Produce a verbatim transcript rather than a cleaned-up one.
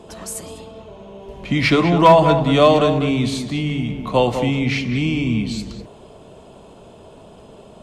پیش رو راه دیار نیستی کافیش نیست.